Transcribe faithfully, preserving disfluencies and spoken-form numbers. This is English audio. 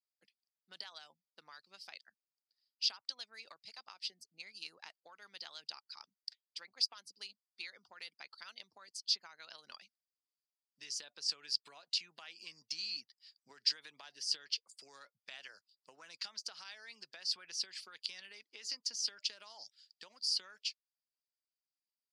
Modelo, the mark of a fighter. Shop delivery or pickup options near you at order modelo dot com. Drink responsibly. Beer imported by Crown Imports, Chicago, Illinois. This episode is brought to you by Indeed. We're driven by the search for better. But when it comes to hiring, the best way to search for a candidate isn't to search at all. Don't search.